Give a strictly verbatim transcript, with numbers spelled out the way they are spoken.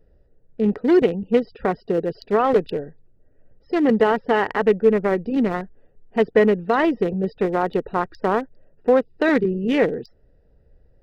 including his trusted astrologer. Simandasa Abagunavardhana has been advising Mister Rajapaksa for thirty years.